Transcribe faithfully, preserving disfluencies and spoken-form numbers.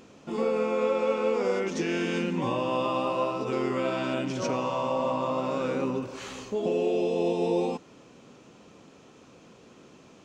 Virgin Mother and Child, oh,